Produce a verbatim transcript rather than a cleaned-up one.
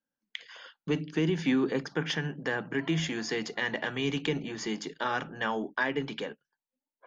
With very few exceptions the British usage and American usage are now identical.